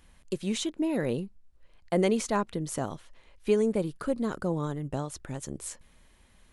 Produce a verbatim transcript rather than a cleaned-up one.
if you should marry, and then he stopped himself, feeling that he could not go on in Belle's presence.